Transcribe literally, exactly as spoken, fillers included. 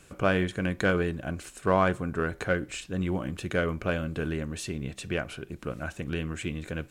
a player who's going to go in and thrive under a coach, then you want him to go and play under Liam Rosenior, to be absolutely blunt. I think Liam Rosenior is going to